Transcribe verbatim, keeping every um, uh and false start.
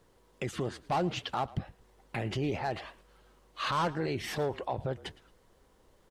It was bunched up, and he had hardly thought of it